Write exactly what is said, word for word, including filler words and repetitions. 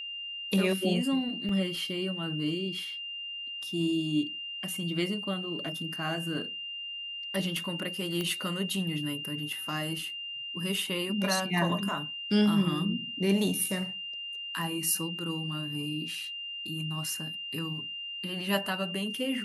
Eu Eu, fiz um, um recheio uma vez que, assim, de vez em quando aqui em casa a gente compra aqueles canudinhos, né? Então a gente faz o recheio pra recheado. colocar. Aham. Uhum, delícia. Aí sobrou uma vez e, nossa, eu ele já tava bem queijoso.